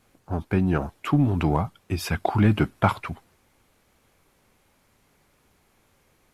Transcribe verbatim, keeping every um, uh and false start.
en peignant tout mon doigt et ça coulait de partout.